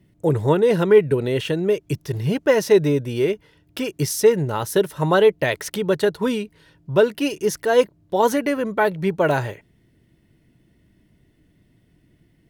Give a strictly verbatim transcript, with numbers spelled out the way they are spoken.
उन्होंने हमें डोनेशन में इतने पैसे दे दिए कि इससे न सिर्फ हमारे टैक्स की बचत हुई बल्कि इसका एक पॉजिटिव इम्पैक्ट भी पड़ा है।